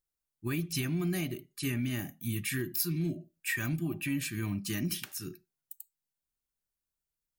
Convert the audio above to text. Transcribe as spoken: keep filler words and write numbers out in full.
为节目内的界面以至字幕全部均使用简体字。